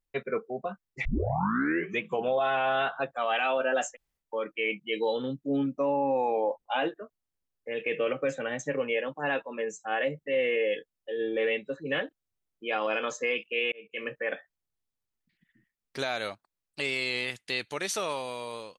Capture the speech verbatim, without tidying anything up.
me preocupa de cómo va a acabar ahora la serie, porque llegó en un punto alto en el que todos los personajes se reunieron para comenzar este, el evento final, y ahora no sé qué, qué me espera. Claro. Eh, Este, por eso